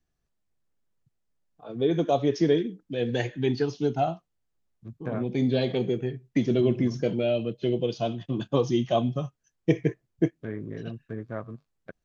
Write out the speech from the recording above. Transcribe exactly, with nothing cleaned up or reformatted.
हाँ, मेरी तो काफी अच्छी रही। मैं बैक बेंचर्स में था। तो अच्छा। हम लोग तो इंजॉय करते थे, टीचरों को टीज हम्म, करना, बच्चों को परेशान करना, बस यही काम था। सही है, एकदम सही कहा आपने।